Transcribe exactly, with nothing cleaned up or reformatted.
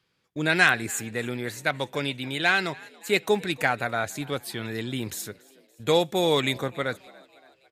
Un'analisi dell'Università Bocconi di Milano si è complicata la situazione dell'I N P S dopo l'incorporazione